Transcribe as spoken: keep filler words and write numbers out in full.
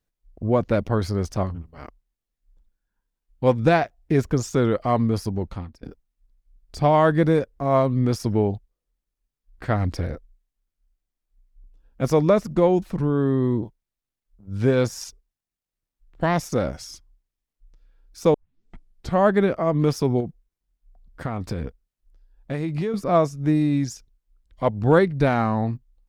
what that person is talking about. Well, that is considered unmissable content. Targeted, unmissable content. And so let's go through this process. So targeted, unmissable content. And he gives us these, a breakdown